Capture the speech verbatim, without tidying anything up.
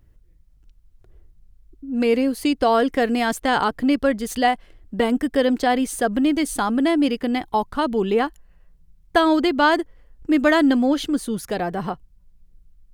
मेरे उस्सी तौल करने आस्तै आखने पर जिसलै बैंक कर्मचारी सभनें दे सामनै मेरे कन्नै औखा बोल्लेआ तां ओह्दे बाद में बड़ा नमोश मसूस करा दा हा।